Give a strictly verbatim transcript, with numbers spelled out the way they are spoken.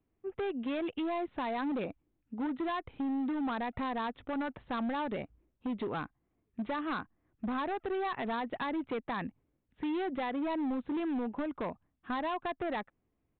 ᱛᱮ ᱜᱮᱞ ᱮᱭᱟᱭ ᱥᱟᱭᱟᱝ ᱨᱮ ᱜᱩᱡᱽᱨᱟᱴ ᱦᱤᱱᱫᱩ ᱢᱟᱨᱟᱴᱷᱟ ᱨᱟᱡᱽᱯᱚᱱᱚᱛ ᱥᱟᱢᱲᱟᱣ ᱨᱮ ᱦᱤᱡᱩᱜᱼᱟ, ᱡᱟᱦᱟᱸ ᱵᱷᱟᱨᱚᱛ ᱨᱮᱭᱟᱜ ᱨᱟᱡᱽᱟᱹᱨᱤ ᱪᱮᱛᱟᱱ ᱥᱤᱭᱟᱹᱡᱟᱹᱨᱤᱭᱟᱱ ᱢᱩᱥᱞᱤᱢ ᱢᱩᱜᱷᱚᱞ ᱠᱚ ᱦᱟᱨᱟᱣ ᱠᱟᱛᱮ ᱨᱟᱠᱟᱵ ᱾